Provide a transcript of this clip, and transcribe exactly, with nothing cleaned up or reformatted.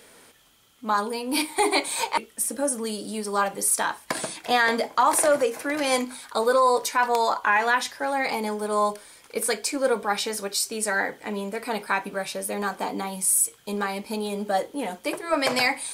modeling. Supposedly use a lot of this stuff. And also they threw in a little travel eyelash curler and a little, it's like two little brushes, which these are, I mean, they're kind of crappy brushes. They're not that nice in my opinion, but you know, they threw them in there.